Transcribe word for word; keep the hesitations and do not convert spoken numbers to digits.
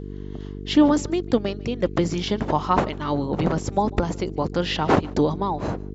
She was made to maintain the position for half an hour with a small plastic bottle shoved into her mouth.